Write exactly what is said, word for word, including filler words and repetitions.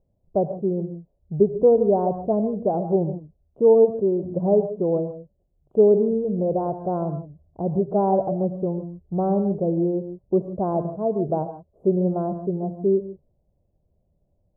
पश्चिम Victoria चानी हूँ, चोर के घर चोर, चोरी मेरा काम, अधिकार अमसुंग मान गए उस्ताद हाइरिबा सिनेमा सिंह असी